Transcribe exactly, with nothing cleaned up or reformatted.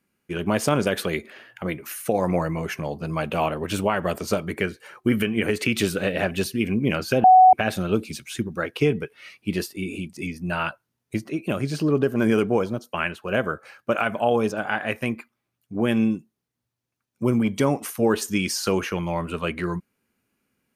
Like my son is actually, I mean, far more emotional than my daughter, which is why I brought this up, because we've been, you know, his teachers have just even, you know, said, passionately, look, he's a super bright kid, but he just, he, he he's not, he's, you know, he's just a little different than the other boys, and that's fine. It's whatever. But I've always, I, I think when, when we don't force these social norms of like, you're